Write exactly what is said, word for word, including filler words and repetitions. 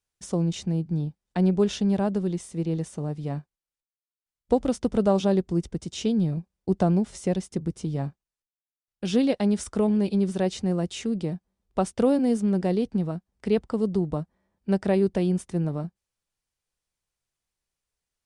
солнечные дни, они больше не радовались свирели соловья. Попросту продолжали плыть по течению, утонув в серости бытия. Жили они в скромной и невзрачной лачуге, построенной из многолетнего, крепкого дуба, на краю таинственного,